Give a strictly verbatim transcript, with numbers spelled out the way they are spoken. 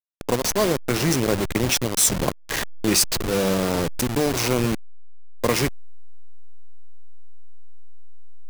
Православие – это жизнь ради конечного суда. То есть э, ты должен прожить